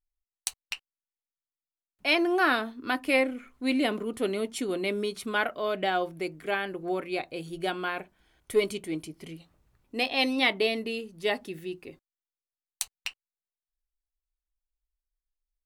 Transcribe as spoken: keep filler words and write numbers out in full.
En ng'a ma Ker William Ruto ne ochiwo ne mich mar Order of the Grand Warrior e higa mar twenty twenty-three? Ne en nyadendi Jackie Vike.